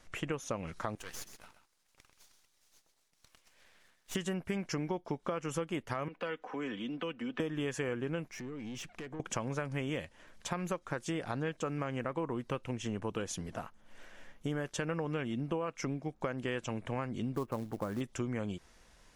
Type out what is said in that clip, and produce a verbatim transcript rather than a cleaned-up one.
필요성을 강조했습니다. 시진핑 중국 국가주석이 다음 달 구일 인도 뉴델리에서 열리는 주요 이십 개국 정상회의에 참석하지 않을 전망이라고 로이터 통신이 보도했습니다. 이 매체는 오늘 인도와 중국 관계에 정통한 인도 정부관리 두 명이